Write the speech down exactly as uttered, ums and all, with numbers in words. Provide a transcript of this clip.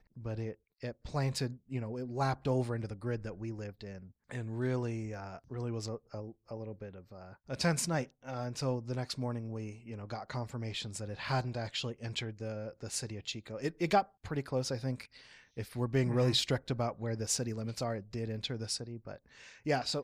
but it, it planted, you know, it lapped over into the grid that we lived in, and really, uh, really was a, a, a little bit of a, a tense night uh, until the next morning we, you know, got confirmations that it hadn't actually entered the, the city of Chico. It, it got pretty close, I think. If we're being really strict about where the city limits are, it did enter the city. But yeah, so